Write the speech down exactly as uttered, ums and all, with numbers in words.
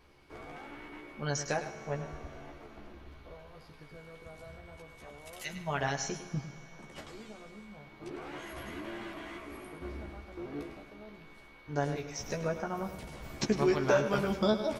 Una Scar, bueno. Oh, si te sale otra gana, por favor. Es Morasi. Sí, da lo mismo. Dale, que si tengo esta nomás. Tengo esta arma nomás.